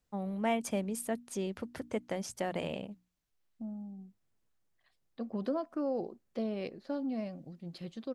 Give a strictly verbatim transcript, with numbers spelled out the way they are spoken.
정말 재밌었지. 풋풋했던 시절에. 음. 또 고등학교 때 수학여행 우린 제주도를